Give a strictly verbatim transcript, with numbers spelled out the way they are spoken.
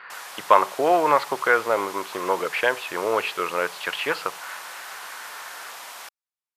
и Панкову, насколько я знаю, мы с ним много общаемся, ему очень тоже нравится Черчесов.